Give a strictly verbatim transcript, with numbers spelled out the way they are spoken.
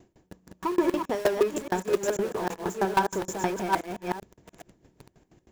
How many calories does a serving of Masala Thosai have?